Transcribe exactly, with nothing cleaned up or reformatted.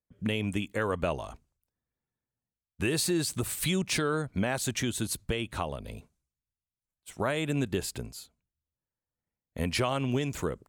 named the Arabella. This is the future Massachusetts Bay Colony. It's right in the distance. And John Winthrop